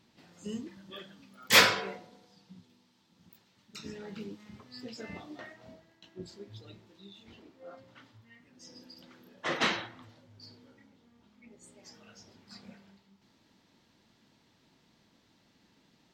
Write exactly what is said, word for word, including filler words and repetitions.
嗯。睡睡饱了。